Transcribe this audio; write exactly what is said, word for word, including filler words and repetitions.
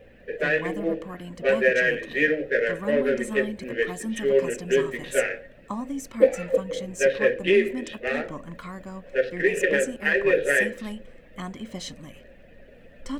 Weather reporting to package handling, the runway design to the presence of a customs office. All these parts and functions support the movement of people and cargo through this busy airport safely and efficiently.